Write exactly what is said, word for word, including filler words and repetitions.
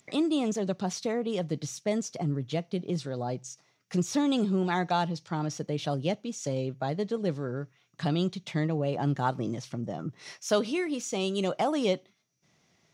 Indians are the posterity of the dispensed and rejected Israelites, concerning whom our God has promised that they shall yet be saved by the deliverer coming to turn away ungodliness from them. So here he's saying, you know, Eliot